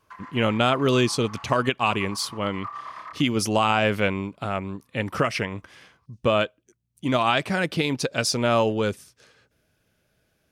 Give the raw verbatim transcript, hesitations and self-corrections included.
you know, not really sort of the target audience when he was live and um, and crushing. But, you know, I kind of came to S N L with